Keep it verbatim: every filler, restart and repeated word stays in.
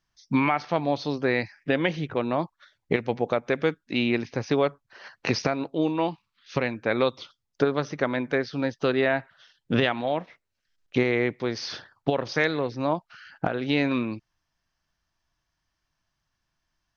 más famosos de, de México, ¿no? El Popocatépetl y el Iztaccíhuatl, que están uno frente al otro. Entonces, básicamente es una historia de amor que, pues, por celos, ¿no? Alguien